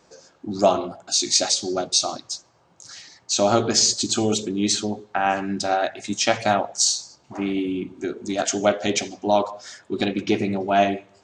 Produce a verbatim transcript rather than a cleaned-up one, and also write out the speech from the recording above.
run a successful website. So I hope this tutorial has been useful, and uh, if you check out the, the, the actual web page on the blog, we're going to be giving away